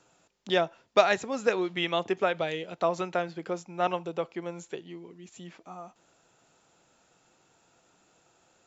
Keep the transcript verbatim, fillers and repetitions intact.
Yeah, but I suppose that would be multiplied by a thousand times because none of the documents that you will receive are